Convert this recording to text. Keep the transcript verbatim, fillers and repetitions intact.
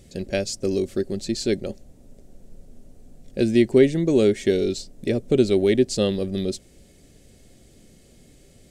and pass the low-frequency signal. As the equation below shows, the output is a weighted sum of the most